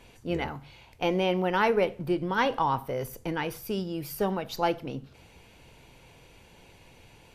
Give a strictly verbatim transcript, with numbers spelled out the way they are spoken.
you yeah. know. And then when I re did my office and I see you so much like me,